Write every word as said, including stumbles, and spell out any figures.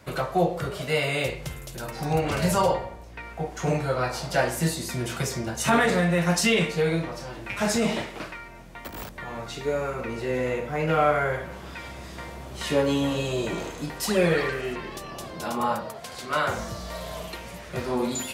그러니까 꼭 그 기대에 부응을 해서 꼭 좋은 결과 진짜 있을 수 있으면 좋겠습니다. 삼 일 전인데 같이 재혁이도 마찬가지입니다. 같이 어, 지금 이제 파이널 시간이 이틀 남았지만 그래도 이